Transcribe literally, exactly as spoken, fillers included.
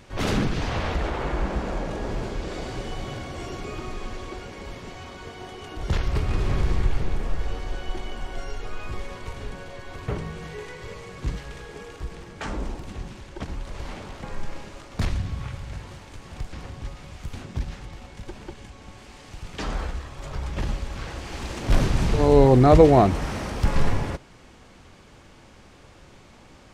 Oh, another one.